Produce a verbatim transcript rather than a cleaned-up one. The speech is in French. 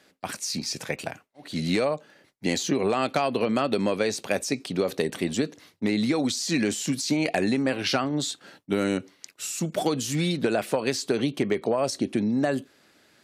partie, c'est très clair. Donc, il y a, bien sûr, l'encadrement de mauvaises pratiques qui doivent être réduites, mais il y a aussi le soutien à l'émergence d'un sous-produit de la foresterie québécoise qui est une alternative